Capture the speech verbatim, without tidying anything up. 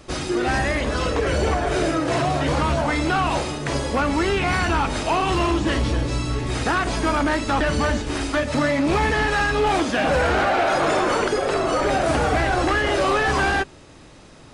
But I ain't. Because we know when we add up all those inches, that's gonna make the difference between winning and losing.